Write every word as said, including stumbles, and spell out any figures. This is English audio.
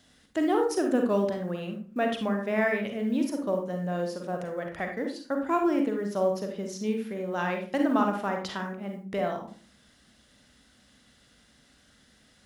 The notes of the golden wing, much more varied and musical than those of other woodpeckers, are probably the results of his new free life and the modified tongue and bill.